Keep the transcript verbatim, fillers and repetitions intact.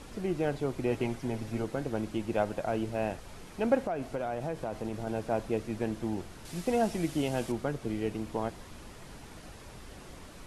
सभी एजेंट्सों की रेटिंग्स में भी जीरो पॉइंट वन की गिरावट आई है। नंबर फाइव पर आया है साथ निभाना साथिया सीज़न टू, जिसने हासिल किए हैं two point three rating point.